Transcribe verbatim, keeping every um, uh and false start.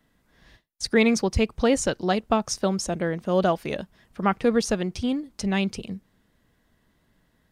Screenings will take place at Lightbox Film Center in Philadelphia from October seventeenth to nineteenth.